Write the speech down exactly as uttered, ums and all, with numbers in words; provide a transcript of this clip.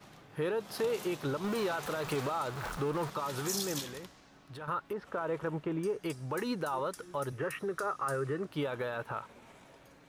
हेरत से एक लंबी यात्रा के बाद दोनों काज़विन में मिले, जहां इस कार्यक्रम के लिए एक बड़ी दावत और जश्न का आयोजन किया गया था।